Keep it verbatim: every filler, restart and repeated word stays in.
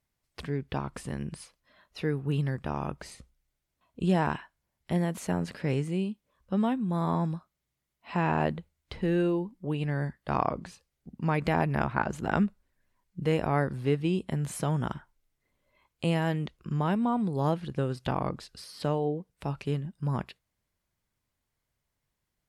through dachshunds, through wiener dogs. Yeah, and that sounds crazy, but my mom had two wiener dogs. My dad now has them. They are Vivi and Sona. And my mom loved those dogs so fucking much.